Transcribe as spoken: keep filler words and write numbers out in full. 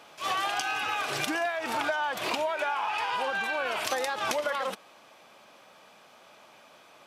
Бей, блядь, Коля! Вот двое стоят, Коля.